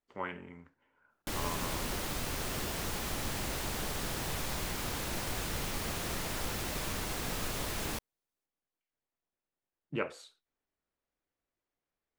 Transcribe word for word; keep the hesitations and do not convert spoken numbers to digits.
pointing. Um, yes.